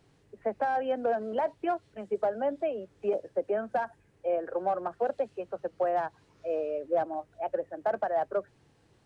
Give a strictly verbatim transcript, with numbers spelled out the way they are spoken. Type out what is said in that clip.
se está viendo en lácteos principalmente, y se piensa, el rumor más fuerte es que esto se pueda, eh, digamos, acrecentar para la próxima